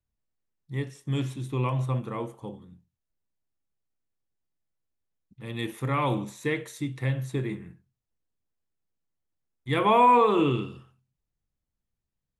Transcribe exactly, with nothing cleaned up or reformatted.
Jetzt müsstest du langsam draufkommen. Eine Frau, sexy Tänzerin. Jawohl!